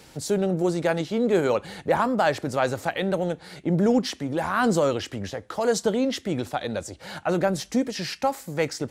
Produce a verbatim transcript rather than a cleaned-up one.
Entzündungen, wo sie gar nicht hingehören. Wir haben beispielsweise Veränderungen im Blutspiegel, Harnsäurespiegel, der Cholesterinspiegel verändert sich. Also ganz typische Stoffwechsel